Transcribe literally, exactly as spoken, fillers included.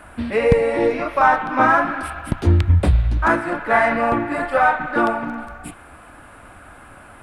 Hey, you fat man, as you climb up, you drop down.